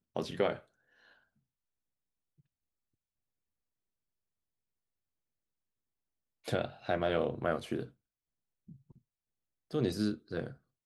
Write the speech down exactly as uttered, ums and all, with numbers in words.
好奇怪。对啊，还蛮有蛮有趣的。重点是，对，